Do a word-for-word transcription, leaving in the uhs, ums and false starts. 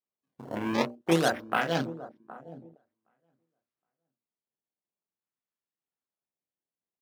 No te las pagan.